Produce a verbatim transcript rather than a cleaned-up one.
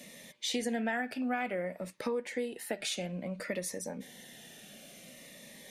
She is an American writer of poetry, fiction, and criticism.